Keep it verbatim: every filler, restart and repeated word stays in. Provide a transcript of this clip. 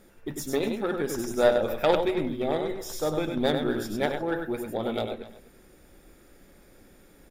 Its main purpose is that of helping young Subud members network with one another.